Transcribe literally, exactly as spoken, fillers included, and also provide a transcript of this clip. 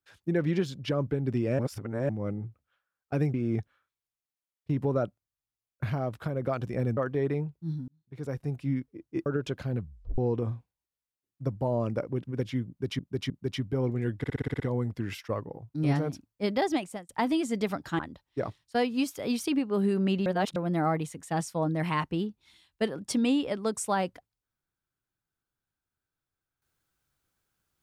you know, if you just jump into the analyst of an M one, I think the people that have kind of gotten to the end and start dating, mm-hmm. because I think you, in order to kind of build the bond that would that you that you that you that you build when you're g- g- going through struggle. Does yeah, that make sense? It does make sense. I think it's a different kind. Yeah. So you you see people who meet each other when they're already successful and they're happy, but to me it looks like